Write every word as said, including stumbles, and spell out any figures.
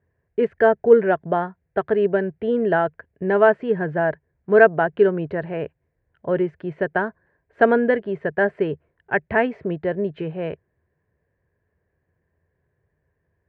اس کا کل رقبہ تقریباً تین لاکھ نواسی ہزار مربع کلومیٹر ہے اور اس کی سطح سمندر کی سطح سے اٹھائیس میٹر نیچے ہے۔